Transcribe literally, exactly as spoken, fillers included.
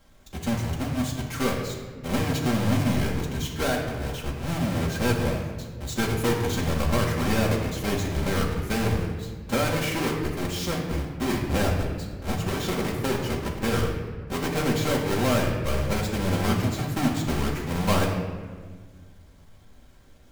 Potential witness to trust. The mainstream media is distracting us with meaningless headlines instead of focusing on the harsh realities facing American families. Time is short before something big happens. That's why so many folks are preparing. They're becoming self-reliant by investing in emergency food storage from Biden.